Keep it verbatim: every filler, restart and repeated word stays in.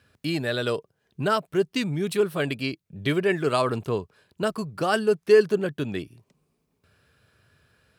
ఈ నెలలో నా ప్రతి మ్యూచువల్ ఫండ్కి డివిడెండ్లు రావడంతో నాకు గాల్లో తేలుతున్నట్టుంది.